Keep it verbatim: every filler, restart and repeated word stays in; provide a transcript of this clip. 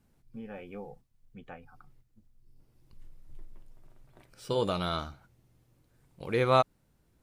未来を見たい派か。そうだな。俺は